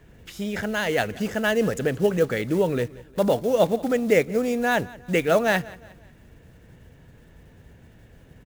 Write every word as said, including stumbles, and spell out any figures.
พี่ข้างหน้าอย่างพี่ข้างหน้านี่เหมือนจะเป็นพวกเดียวกับไอ้ด้วงเลยมาบอกกูอ๋อเพราะกูเป็นเด็กนู่นนี่นั่นเด็กแล้วไง